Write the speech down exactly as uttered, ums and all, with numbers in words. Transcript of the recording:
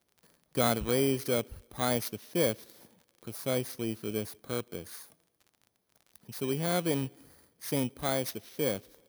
God raised up Pius the Fifth precisely for this purpose. And so we have in Saint Pius the Fifth